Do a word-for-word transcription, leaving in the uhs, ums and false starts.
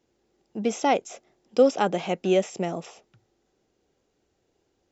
besides those are the happier smells